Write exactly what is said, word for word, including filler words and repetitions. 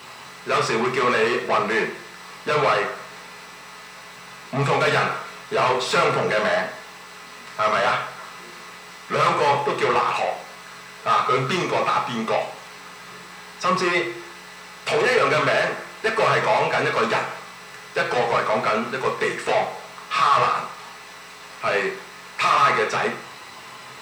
有時會叫你混亂，因為唔同嘅人有相同嘅名，係咪啊？兩個都叫拿鶴，啊，佢邊個打邊個？甚至同一樣嘅名，一個係講緊一個人，一個個係講緊一個地方。哈蘭係他拉嘅仔，